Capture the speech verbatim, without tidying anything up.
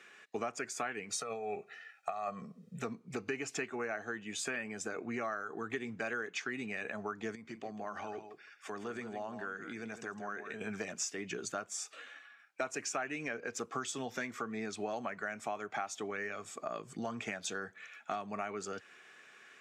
Well, that's exciting. So um, the the biggest takeaway I heard you saying is that we are we're getting better at treating it, and we're giving people more hope for living, living longer, longer, even if they're more in advanced stages. That's that's exciting. It's a personal thing for me as well. My grandfather passed away of of lung cancer um, when I was a